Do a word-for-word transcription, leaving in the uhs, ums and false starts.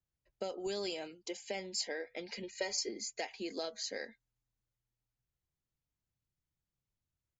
But William defends her and confesses that he loves her.